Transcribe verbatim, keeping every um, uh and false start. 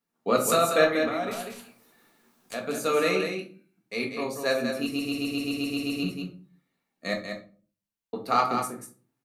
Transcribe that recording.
What's, What's up, up, everybody? everybody? Episode eight, April seventeenth, and, and topics